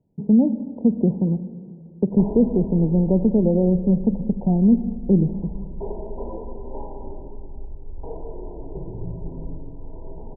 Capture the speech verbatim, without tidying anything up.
Yaşımız kırk yaşımız. Bu kırk beş yaşımızın gazeteler arasında sıkışıp kalmış Elif'siz.